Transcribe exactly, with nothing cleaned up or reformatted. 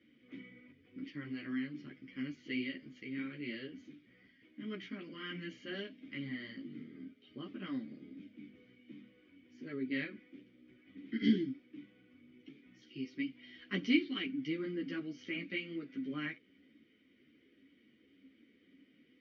I'm going to turn that around so I can kind of see it and see how it is. I'm going to try to line this up and plop it on. So there we go. Excuse me. I do like doing the double stamping with the black